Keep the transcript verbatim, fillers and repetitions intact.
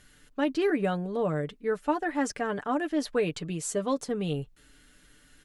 My dear young lord, your father has gone out of his way to be civil to me.